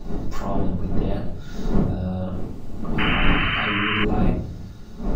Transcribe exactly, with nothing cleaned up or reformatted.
problem with that. Uh, I, I would like